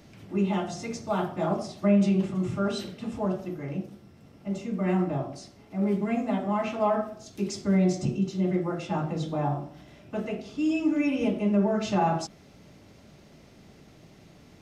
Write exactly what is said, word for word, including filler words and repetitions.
We have six black belts ranging from first to fourth degree and two brown belts. And we bring that martial arts experience to each and every workshop as well. But the key ingredient in the workshops